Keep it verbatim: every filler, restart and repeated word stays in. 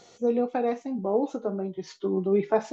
Ele oferecem bolsa também de estudo e facilita